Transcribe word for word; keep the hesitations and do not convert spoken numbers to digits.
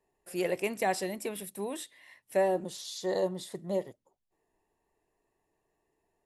فيها، لكن انت عشان انت ما شفتوش فمش مش في دماغك.